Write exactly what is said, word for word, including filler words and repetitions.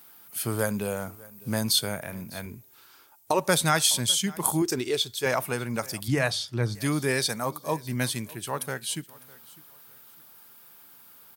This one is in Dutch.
verwende mensen. En, en alle personages zijn supergoed. En de eerste twee afleveringen dacht ik, yes, let's do this. En ook, ook die mensen die in het resort werken, super.